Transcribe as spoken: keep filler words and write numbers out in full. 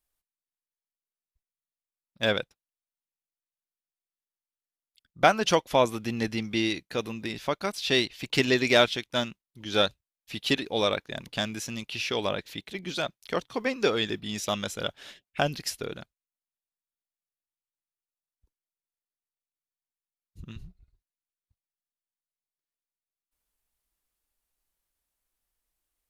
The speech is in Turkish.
Evet. Ben de çok fazla dinlediğim bir kadın değil. Fakat şey fikirleri gerçekten güzel. Fikir olarak yani kendisinin kişi olarak fikri güzel. Kurt Cobain de öyle bir insan mesela. Hendrix de öyle. Hı hı.